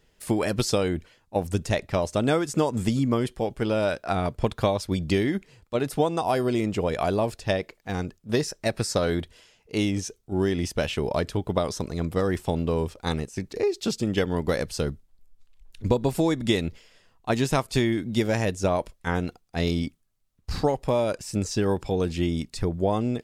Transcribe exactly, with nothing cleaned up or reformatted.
full episode of the TechCast. I know it's not the most popular uh, podcast we do, but it's one that I really enjoy. I love tech, and this episode is really special. I talk about something I'm very fond of, and it's it's just in general a great episode. But before we begin, I just have to give a heads up and a proper sincere apology to one